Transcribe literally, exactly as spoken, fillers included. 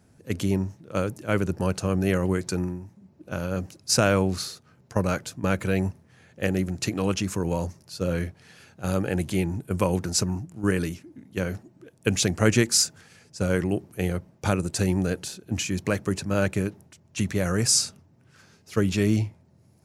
Again, uh, over the, my time there, I worked in uh, sales, product, marketing, and even technology for a while. So, um, and again, involved in some really, you know, interesting projects. So, you know, part of the team that introduced BlackBerry to market, G P R S, three G,